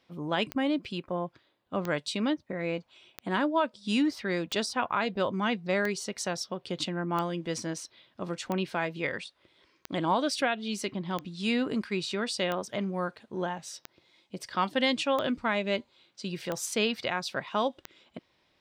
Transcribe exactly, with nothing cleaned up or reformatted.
of like-minded people over a two-month period, and I walk you through just how I built my very successful kitchen remodeling business over twenty-five years, and all the strategies that can help you increase your sales and work less. It's confidential and private, so you feel safe to ask for help.